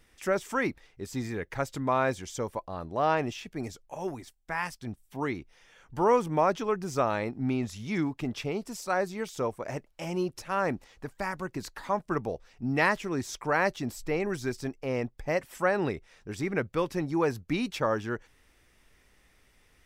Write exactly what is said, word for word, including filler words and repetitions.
stress-free. It's easy to customize your sofa online, and shipping is always fast and free. Burrow's modular design means you can change the size of your sofa at any time. The fabric is comfortable, naturally scratch and stain resistant, and pet friendly. There's even a built-in U S B charger.